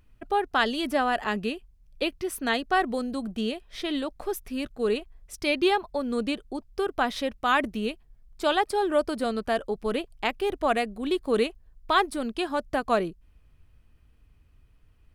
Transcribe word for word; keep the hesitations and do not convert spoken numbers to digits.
তারপর পালিয়ে যাওয়ার আগে, একটি স্নাইপার বন্দুক দিয়ে সে লক্ষ্য স্থির করে স্টেডিয়াম ও নদীর উত্তর পাশের পাড় দিয়ে চলাচলরত জনতার ওপরে একের পর এক গুলি করে পাঁচজনকে হত্যা করে।